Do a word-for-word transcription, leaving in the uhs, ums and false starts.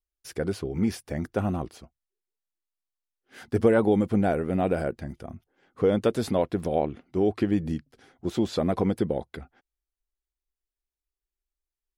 Skade så, misstänkte han alltså. Det börjar gå mig på nerverna det här, tänkte han. Skönt att det snart är val, då åker vi dit och sossarna kommer tillbaka.